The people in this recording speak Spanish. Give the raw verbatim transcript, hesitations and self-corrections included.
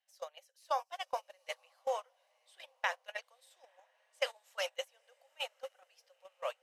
razones son para comprender mejor su impacto en el consumo, según fuentes de un documento provisto por Reuters.